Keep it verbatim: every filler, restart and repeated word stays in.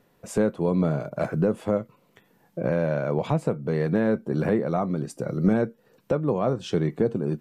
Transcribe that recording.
وما أهدافها. وحسب بيانات الهيئة العامة للاستعلامات تبلغ عدد الشركات